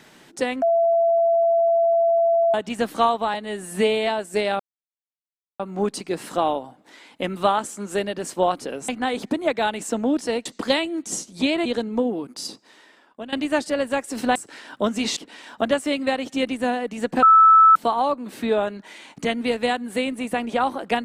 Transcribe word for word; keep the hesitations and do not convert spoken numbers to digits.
denke, diese Frau war eine sehr, sehr mutige Frau, im wahrsten Sinne des Wortes. Na, ich bin ja gar nicht so mutig, sprengt jeder ihren Mut. Und an dieser Stelle sagst du vielleicht, und, sie, und deswegen werde ich dir diese, diese Person vor Augen führen, denn wir werden sehen, sie ist eigentlich auch ganz